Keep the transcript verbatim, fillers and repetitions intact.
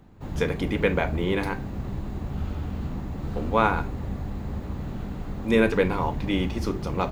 เศรษฐกิจที่เป็นแบบนี้นะฮะผมว่านี่น่าจะเป็นทางออกที่ดีที่สุดสำหรับ